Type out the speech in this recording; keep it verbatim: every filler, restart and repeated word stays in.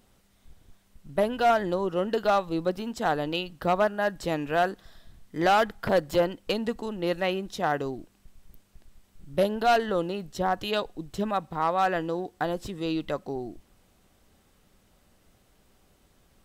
బెంగాల్ను రెండుగా విభజించాలని governor general lord Curzon ఎందుకు నిర్ణయించాడు? బెంగాల్లోని జాతీయ ఉద్యమ భావాలను అణచివేయుటకు.